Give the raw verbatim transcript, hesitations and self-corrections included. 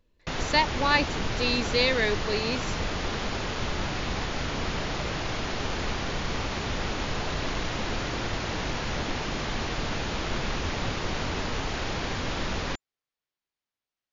Set Y to D zero, please.